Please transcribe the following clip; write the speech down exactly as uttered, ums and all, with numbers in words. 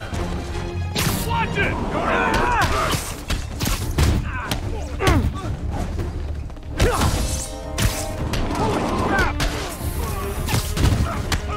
Watch it!